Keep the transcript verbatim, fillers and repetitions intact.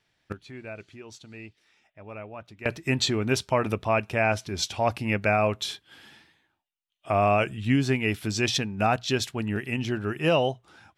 or two that appeals to me. And what I want to get into in this part of the podcast is talking about uh, using a physician, not just when you're injured or ill,